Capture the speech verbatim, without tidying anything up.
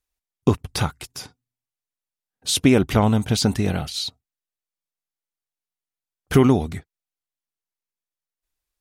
Upptakt. Spelplanen presenteras. Prolog.